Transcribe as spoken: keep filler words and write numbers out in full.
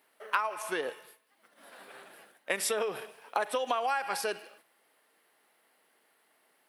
outfit. And so I told my wife, I said,